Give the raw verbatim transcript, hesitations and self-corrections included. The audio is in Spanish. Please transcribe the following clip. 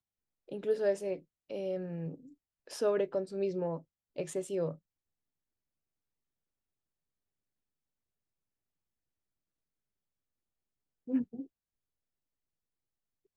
incluso ese em, sobreconsumismo excesivo. Ujú.